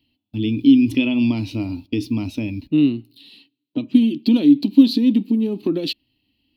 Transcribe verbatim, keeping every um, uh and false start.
Paling in sekarang mask lah, face mask kan. Hmm. Tapi itulah, itu pun sebenarnya dia punya production